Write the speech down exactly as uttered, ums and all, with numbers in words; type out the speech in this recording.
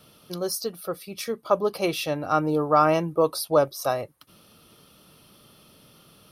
Listed for future publication on the Orion Books website.